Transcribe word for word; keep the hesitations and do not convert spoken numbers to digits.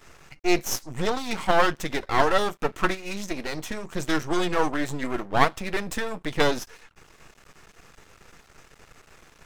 It's really hard to get out of, but pretty easy to get into, because there's really no reason you would want to get into, because